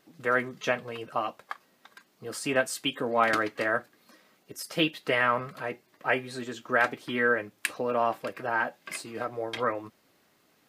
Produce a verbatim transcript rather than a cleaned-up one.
very gently up. You'll see that speaker wire right there. It's taped down. I, I usually just grab it here and pull it off like that so you have more room.